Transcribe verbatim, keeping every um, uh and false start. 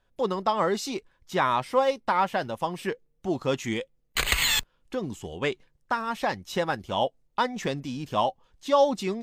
不能当儿戏，假摔搭讪的方式不可取。正所谓搭讪千万条，安全第一条，交警